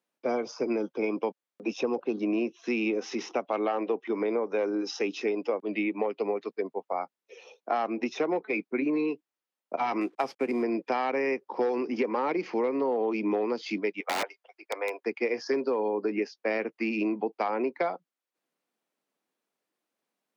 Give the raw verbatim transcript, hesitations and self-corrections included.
perse nel tempo. Diciamo che gli inizi si sta parlando più o meno del Seicento, quindi molto molto tempo fa. Um, diciamo che i primi um, a sperimentare con gli amari furono i monaci medievali, praticamente, che essendo degli esperti in botanica